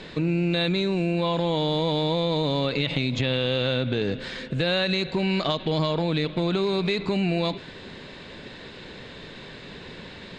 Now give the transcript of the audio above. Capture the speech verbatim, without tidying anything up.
من وراء حجاب ذلكم أطهر لقلوبكم و